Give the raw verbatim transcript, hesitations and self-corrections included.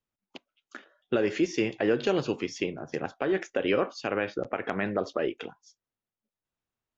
L'edifici allotja les oficines i l'espai exterior serveix d'aparcament dels vehicles.